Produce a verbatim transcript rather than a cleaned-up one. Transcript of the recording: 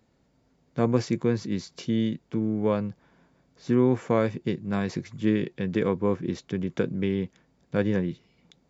Number sequence IS T two one Zero five eight nine six J and Date of birth IS twenty Third May nineteen ninety